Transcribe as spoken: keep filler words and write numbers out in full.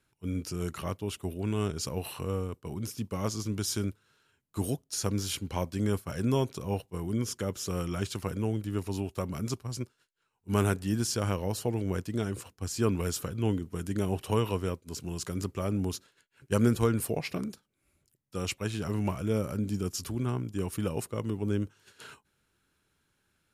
Und äh, gerade durch Corona ist auch äh, bei uns die Basis ein bisschen geruckt. Es haben sich ein paar Dinge verändert. Auch bei uns gab es da leichte Veränderungen, die wir versucht haben anzupassen. Und man hat jedes Jahr Herausforderungen, weil Dinge einfach passieren, weil es Veränderungen gibt, weil Dinge auch teurer werden, dass man das Ganze planen muss. Wir haben einen tollen Vorstand. Da spreche ich einfach mal alle an, die da zu tun haben, die auch viele Aufgaben übernehmen.